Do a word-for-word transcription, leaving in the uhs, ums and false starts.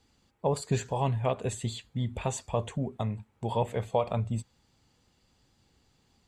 Ausgesprochen hört es sich wie Passepartout an, worauf er fortan dies